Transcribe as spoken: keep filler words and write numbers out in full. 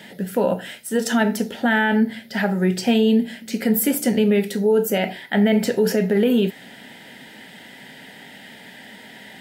before. This is a time to plan, to have a routine, to consistently move towards it, and then to also believe.